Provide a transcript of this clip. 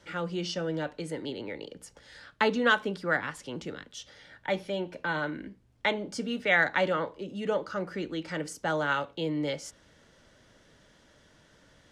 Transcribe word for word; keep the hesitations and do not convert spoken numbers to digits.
how he is showing up isn't meeting your needs. I do not think you are asking too much. I think, um, and to be fair, I don't, you don't concretely kind of spell out in this